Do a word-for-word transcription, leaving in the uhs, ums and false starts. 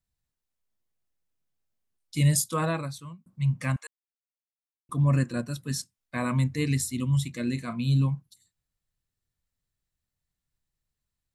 Tienes toda la razón, me encanta cómo retratas pues claramente el estilo musical de Camilo.